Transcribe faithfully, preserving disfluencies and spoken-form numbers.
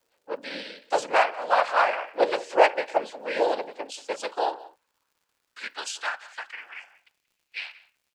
As one with the threat that was real against physical, people started attacking me.